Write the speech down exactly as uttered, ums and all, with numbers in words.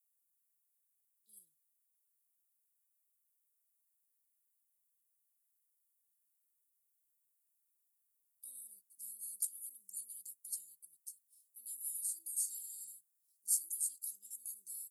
이 어, 나는 처음에는 무인으로 나쁘지 않을 것 같아. 왜냐면 신도시에, 신도시 가봤는데